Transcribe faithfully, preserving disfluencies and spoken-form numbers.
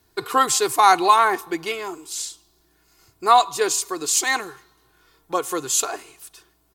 The crucified life begins not just for the sinner, but for the saved.